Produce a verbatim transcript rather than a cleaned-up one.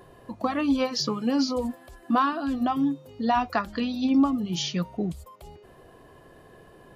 Kwara Yesu na zo ma ơ nông la cả cái y mâm này xìa cụ.